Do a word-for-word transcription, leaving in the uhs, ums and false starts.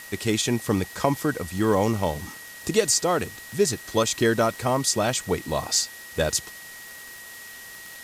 vacation from the comfort of your own home. To get started, visit plushcare.com slash weight loss. That's